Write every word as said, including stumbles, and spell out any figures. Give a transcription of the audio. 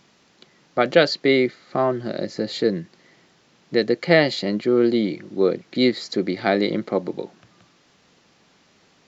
but Judge Bay found her assertion that the cash and jewellery were gifts to be highly improbable